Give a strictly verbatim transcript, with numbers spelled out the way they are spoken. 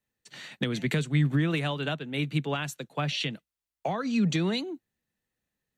And it was because we really held it up and made people ask the question, are you doing